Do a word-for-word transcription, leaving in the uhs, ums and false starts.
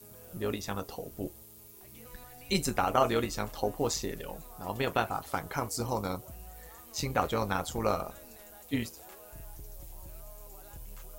琉璃香的头部，一直打到琉璃香头破血流，然后没有办法反抗之后呢，青岛就拿出了御